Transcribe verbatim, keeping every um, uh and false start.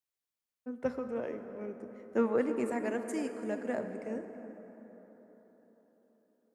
قُلت آخُد رأيِك برضه. طَب باقول لِك إيه، صح جرّبتِ كُلاجرا قبل كده؟